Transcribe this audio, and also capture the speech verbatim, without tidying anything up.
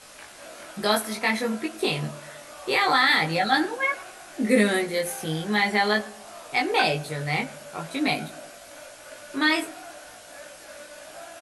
Gosto de cachorro pequeno. E a Lari, ela não é grande assim, mas ela é médio, né? Porte médio. Mas